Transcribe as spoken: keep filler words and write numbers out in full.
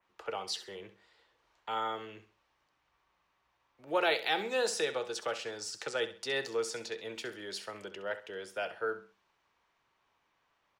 put on screen. Um, what I am going to say about this question is, because I did listen to interviews from the director, is that her